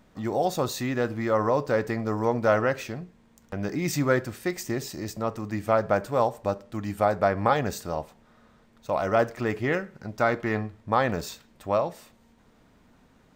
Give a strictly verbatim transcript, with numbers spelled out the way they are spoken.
You also see that we are rotating the wrong direction. And the easy way to fix this is not to divide by twelve, but to divide by minus twelve. So I right click here and type in minus twelve.